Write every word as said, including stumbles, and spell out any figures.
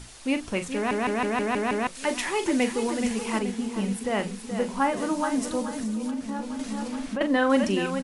We had placed her. I tried to make the woman take Hattie Hiki instead, the quiet little one who stole the communion cup, but no, indeed.